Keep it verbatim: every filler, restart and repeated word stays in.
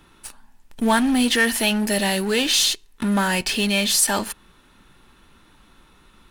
One major thing that I wish my teenage self